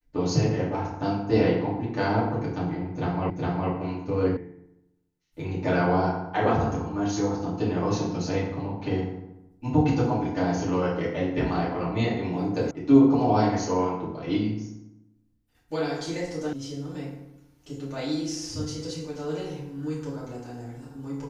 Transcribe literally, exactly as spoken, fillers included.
Entonces es bastante ahí complicada porque también entramos, entramos al punto de en Nicaragua hay bastante comercio, bastante negocio, entonces es como que un poquito complicado decirlo de que el tema de economía y muy interesante. ¿Y tú cómo vas en eso en tu país? Bueno, aquí eres total diciéndome que tu país son ciento cincuenta dólares, es muy poca plata, la verdad, muy poca.